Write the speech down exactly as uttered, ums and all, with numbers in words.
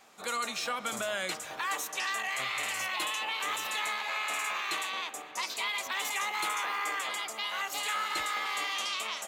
Look at all these shopping bags. I got it! I got it! I got it! I got it!